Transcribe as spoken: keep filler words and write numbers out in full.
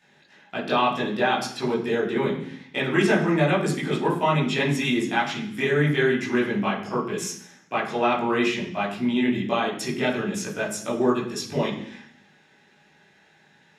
adopt and adapt to what they're doing. And the reason I bring that up is because we're finding Gen Z is actually very, very driven by purpose, by collaboration, by community, by togetherness, if that's a word at this point.